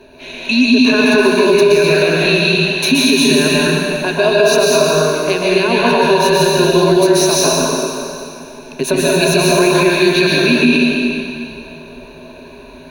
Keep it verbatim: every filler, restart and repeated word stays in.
The pastor would go together and he teaches them about the supper, and we now call this the Lord's Supper. It's something that we celebrate here each week.